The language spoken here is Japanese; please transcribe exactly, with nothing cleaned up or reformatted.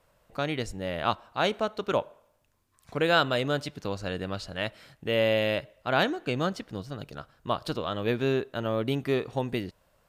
他にですね、あ、iPad Pro。これがまあ エムワン チップ搭載で出ましたね。で、あれ iMac エムワン チップ載ってたんだっけな。まあちょっとあのウェブ、あのリンクホームページ